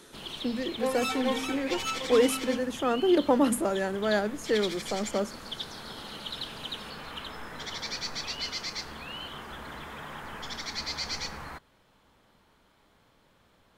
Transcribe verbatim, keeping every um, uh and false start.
Şimdi mesela şimdi düşünüyorum, o esprileri şu anda yapamazlar yani, bayağı bir şey olur, sansasyon.